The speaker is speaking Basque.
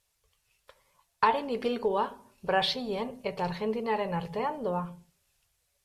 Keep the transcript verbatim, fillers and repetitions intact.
Haren ibilgua Brasilen eta Argentinaren artean doa.